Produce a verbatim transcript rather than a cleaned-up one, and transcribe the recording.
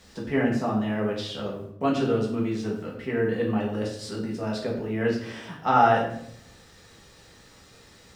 appearance on there, which a bunch of those movies have appeared in my lists of these last couple of years. Uh,